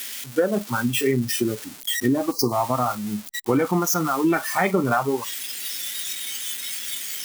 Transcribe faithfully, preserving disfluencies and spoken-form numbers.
بالك ما عنديش اي مشكله فيه. اللعبه بتبقى عباره عن ايه؟ وليكن مثلا اقول لك حاجه ونلعبها